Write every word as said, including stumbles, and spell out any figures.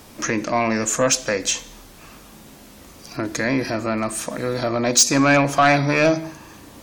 print only the first page. Okay, you have an you have an H T M L file here.